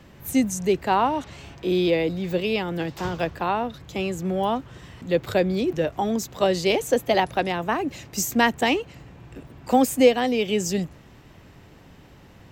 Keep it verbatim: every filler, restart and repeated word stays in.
partie du décor est euh, livré en un temps record, quinze mois. Le premier de onze projets, ça, c'était la première vague. Puis ce matin, considérant les résultats,